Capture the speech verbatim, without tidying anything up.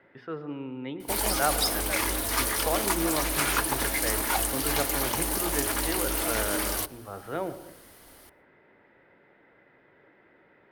Pessoas nem concordavam, né, velho. E só em mil novecentos e trinta e sete, quando o Japão recrudesceu essa invasão,